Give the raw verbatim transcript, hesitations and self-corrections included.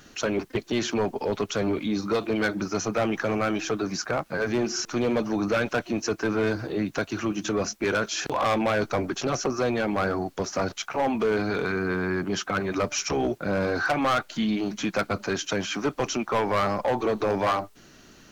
w piękniejszym otoczeniu i zgodnym jakby z zasadami, kanonami środowiska, więc tu nie ma dwóch zdań. Takie inicjatywy i takich ludzi trzeba wspierać, a mają tam być nasadzenia, mają powstać klomby, yy, mieszkanie dla pszczół, yy, hamaki, czyli taka też część wypoczynkowa, ogrodowa.